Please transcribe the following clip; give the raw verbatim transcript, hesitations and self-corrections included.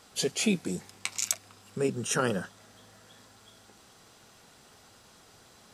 It's a cheapie, made in China.